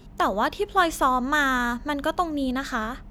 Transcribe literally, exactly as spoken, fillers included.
แต่ว่าที่พลอยซ้อมมามันก็ตรงนี้นะคะ